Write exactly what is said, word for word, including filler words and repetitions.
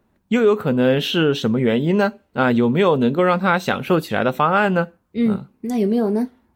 又有可能是什么原因呢？啊，有没有能够让他享受起来的方案呢？嗯，啊、那有没有呢？